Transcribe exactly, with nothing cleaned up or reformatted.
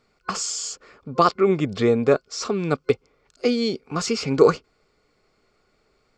ꯑꯁ, ꯕꯥꯊꯔꯨꯝꯒꯤ ꯗ꯭ꯔꯦꯟꯗ ꯁꯝ ꯅꯞꯄꯦ꯫ ꯑꯩ ꯃꯁꯤ ꯁꯦꯡꯗꯣꯛꯑꯣꯏ꯫